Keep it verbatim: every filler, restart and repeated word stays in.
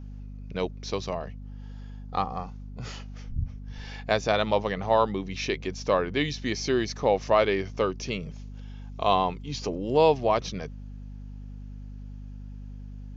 Nope, so sorry. Uh-uh. That's how that motherfucking horror movie shit gets started. There used to be a series called Friday the thirteenth. Um, used to love watching that